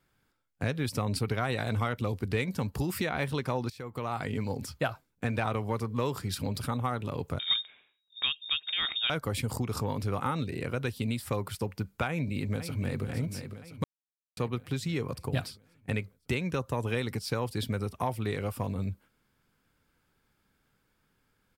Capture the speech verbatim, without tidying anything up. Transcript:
Hè, dus dan zodra je aan hardlopen denkt, dan proef je eigenlijk al de chocola in je mond. Ja. En daardoor wordt het logischer om te gaan hardlopen. Als je een goede gewoonte wil aanleren, dat je niet focust op de pijn die het met zich meebrengt, maar op het plezier wat komt. Ja. En ik denk dat dat redelijk hetzelfde is met het afleren van een